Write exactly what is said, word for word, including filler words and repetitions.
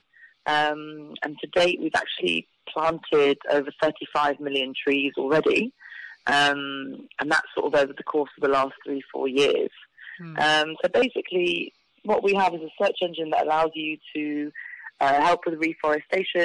Um, and to date, we've actually planted over thirty-five million trees already. Um, and that's sort of over the course of the last three, four years. Mm. Um, so basically, what we have is a search engine that allows you to uh, help with reforestation,